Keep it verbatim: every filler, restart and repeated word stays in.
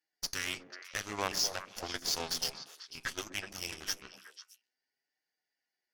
Today, everyone slept from exhaustion, including the Englishman.